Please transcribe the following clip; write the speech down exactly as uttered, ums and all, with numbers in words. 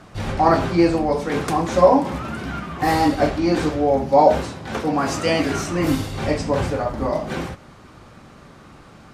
on a Gears of War three console and a Gears of War Vault for my standard slim Xbox that I've got.